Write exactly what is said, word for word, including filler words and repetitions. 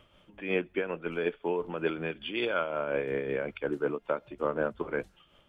nel piano delle forme dell'energia e anche a livello tattico l'allenatore